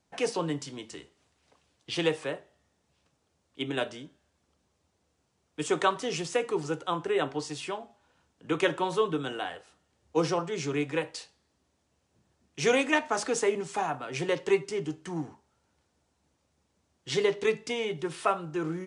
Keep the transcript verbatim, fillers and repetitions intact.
son intimité. Je l'ai fait. Il me l'a dit. Monsieur Kanté, je sais que vous êtes entré en possession de quelques-uns de mes lives. Aujourd'hui, je regrette. Je regrette parce que c'est une femme. Je l'ai traitée de tout. Je l'ai traitée de femme de rue.